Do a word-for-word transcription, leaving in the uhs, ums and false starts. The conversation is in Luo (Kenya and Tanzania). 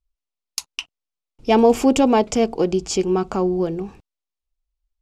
Yamo futo matek odiechieng' ma kawuono